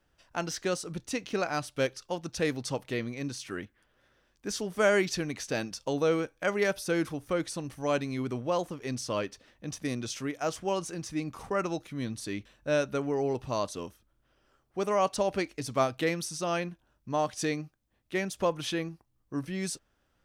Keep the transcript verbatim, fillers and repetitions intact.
and discuss a particular aspect of the tabletop gaming industry. This will vary to an extent, although every episode will focus on providing you with a wealth of insight into the industry as well as into the incredible community uh, that we're all a part of. Whether our topic is about games design, marketing, games publishing, reviews,